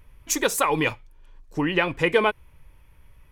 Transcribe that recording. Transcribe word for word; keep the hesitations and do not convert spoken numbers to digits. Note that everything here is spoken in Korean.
죽여 싸우며 굴량 백여만